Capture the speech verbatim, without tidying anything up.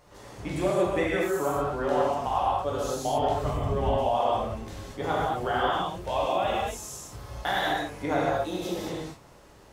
You do have a bigger front grille on top, but a smaller front grille on bottom. You have round fog lights, and you have eighteen inch